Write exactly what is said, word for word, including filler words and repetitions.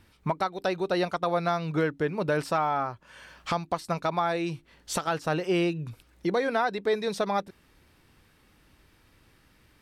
magkagutay-gutay ang katawan ng girlfriend mo dahil sa hampas ng kamay, sakal sa leeg. Iba yun ha, depende yun sa mga